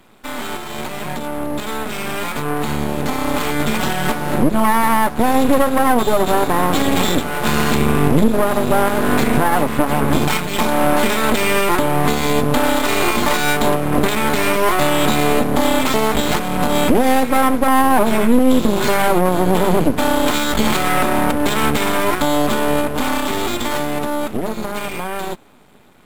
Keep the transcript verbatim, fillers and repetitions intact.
You know I can't get along with other women. You wanna go have a fun. Yes, I'm gonna need you now. With my mind.